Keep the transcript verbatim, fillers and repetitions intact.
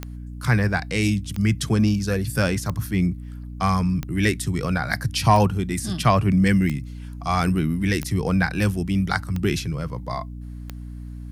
kind of that age, mid twenties, early thirties type of thing, um, relate to it on that, like a childhood, it's mm. a childhood memory, uh, and we relate to it on that level, being black and British and whatever. But